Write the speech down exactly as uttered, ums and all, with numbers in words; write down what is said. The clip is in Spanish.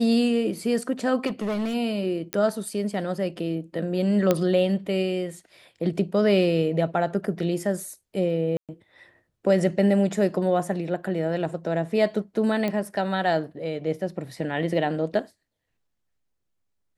Sí, sí he escuchado que tiene toda su ciencia, ¿no? O sea, que también los lentes, el tipo de, de aparato que utilizas, eh, pues depende mucho de cómo va a salir la calidad de la fotografía. ¿Tú, tú manejas cámaras eh, de estas profesionales grandotas?